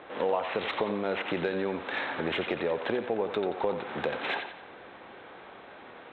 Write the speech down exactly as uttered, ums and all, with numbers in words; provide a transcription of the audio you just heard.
laserskom skidanju visoke dioptrije, pogotovo kod dece.